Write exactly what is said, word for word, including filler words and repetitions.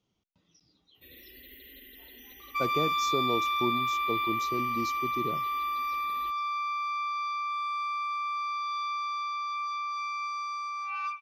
Aquests són els punts que el Consell discutirà.